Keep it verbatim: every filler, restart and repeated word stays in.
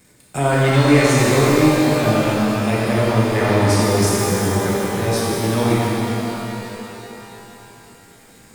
Uh, you know, he has the ability. Uh, I, I don't know if they always always think they're perfect, yes, but you know, he